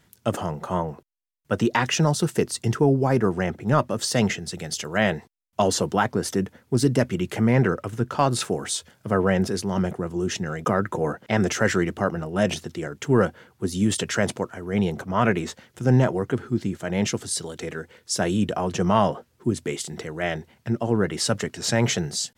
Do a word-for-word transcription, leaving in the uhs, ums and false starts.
of Hong Kong. But the action also fits into a wider ramping up of sanctions against Iran. Also blacklisted was a deputy commander of the Quds Force of Iran's Islamic Revolutionary Guard Corps, and the Treasury Department alleged that the Artura was used to transport Iranian commodities for the network of Houthi financial facilitator Saeed al-Jamal, who is based in Tehran and already subject to sanctions.